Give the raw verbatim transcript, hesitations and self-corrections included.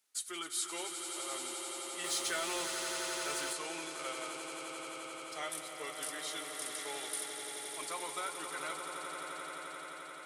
Philip Scope. Um, each channel has its own uh, times per division control. On top of that, you can have